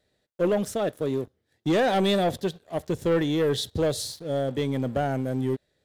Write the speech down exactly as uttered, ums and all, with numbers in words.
alongside for you? Yeah, I mean, after after thirty years plus uh, being in a band, and you